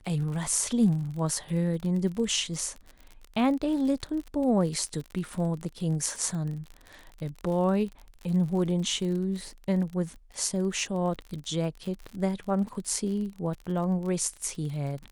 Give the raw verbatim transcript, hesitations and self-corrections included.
A rustling was heard in the bushes, and a little boy stood before the king's son, a boy in wooden shoes and with so short a jacket that one could see what long wrists he had.